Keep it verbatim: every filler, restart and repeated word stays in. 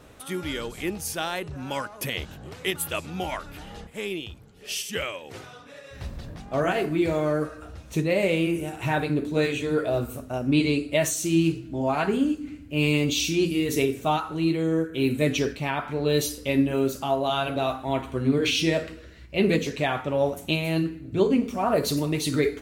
Studio inside Mark Tank. It's the Mark Haney Show. All right, we are today having the pleasure of uh, meeting Essie Moadi, and she is a thought leader, a venture capitalist, and knows a lot about entrepreneurship and venture capital and building products and what makes a great